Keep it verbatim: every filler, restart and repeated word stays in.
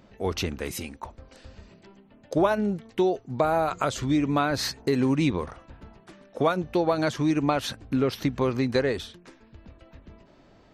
ochenta y cinco. ¿Cuánto va a subir más el Euribor? ¿Cuánto van a subir más los tipos de interés?